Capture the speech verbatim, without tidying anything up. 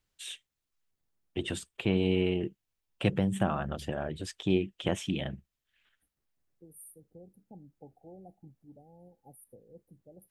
Ellos qué, qué pensaban, o sea, ellos qué, qué hacían. Pues sé que dentro como un poco de la cultura azteca y todas las